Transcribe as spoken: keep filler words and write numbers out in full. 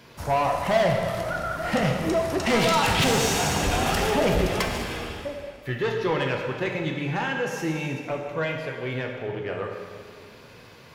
Hey! Hey! Hey! Hey! If you're just joining us, we're taking you behind the scenes of pranks that we have pulled together.